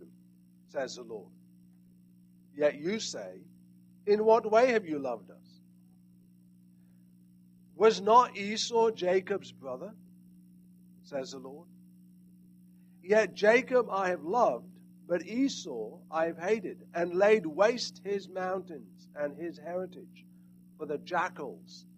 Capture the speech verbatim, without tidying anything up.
says the Lord. Yet you say, in what way have you loved us? Was not Esau Jacob's brother, says the Lord? Yet Jacob I have loved, but Esau I have hated, and laid waste his mountains and his heritage for the jackals